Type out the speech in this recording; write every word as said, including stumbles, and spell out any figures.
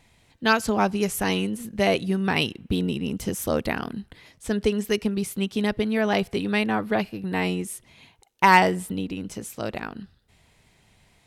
Not so obvious signs that you might be needing to slow down. Some things that can be sneaking up in your life that you might not recognize as needing to slow down.